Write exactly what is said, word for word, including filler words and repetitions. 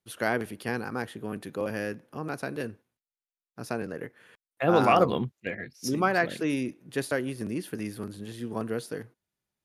subscribe if you can. I'm actually going to go ahead. Oh, I'm not signed in. I'll sign in later. I have a lot of Um, them there. It we might seems like. actually just start using these for these ones and just use one Dressler.